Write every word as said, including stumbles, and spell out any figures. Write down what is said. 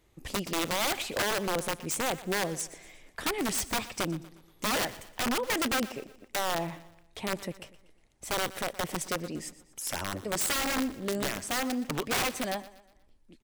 completely of art. All it was, like we said, was kind of respecting the earth. And what were the big uh, Celtic set up for uh, festivities? Salmon. There was salmon, loon, yeah. salmon, Bealtaine,